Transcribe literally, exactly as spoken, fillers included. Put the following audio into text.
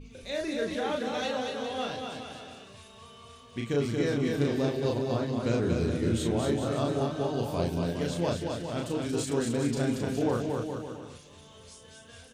Andy, their job tonight on one. Because again, we feel level of I'm better than you, so I, I'm not qualified. Guess what? I've told you this story many times before.